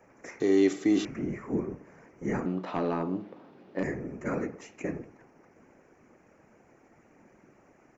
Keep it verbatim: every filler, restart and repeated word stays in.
crayfish bihun, yam talam, and garlic chicken.